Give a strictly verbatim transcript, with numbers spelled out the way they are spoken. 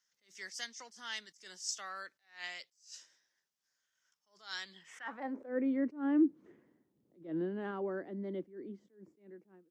If you're Central Time, it's going to start at, hold on, seven thirty your time. Again, in an hour. And then if you're Eastern Standard Time,